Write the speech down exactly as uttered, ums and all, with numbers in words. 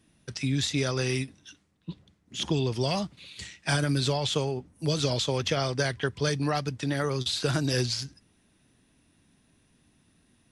at the U C L A School of Law. Adam is also was also a child actor, played in Robert De Niro's son as